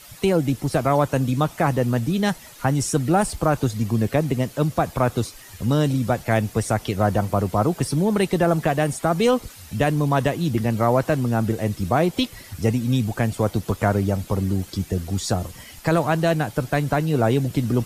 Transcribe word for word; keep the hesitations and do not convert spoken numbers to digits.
Hotel di pusat rawatan di Makkah dan Madinah hanya sebelas peratus digunakan dengan empat peratus melibatkan pesakit radang paru-paru. Kesemua mereka dalam keadaan stabil dan memadai dengan rawatan mengambil antibiotik. Jadi ini bukan suatu perkara yang perlu kita gusar. Kalau anda nak tertanya-tanya lah, ya mungkin belum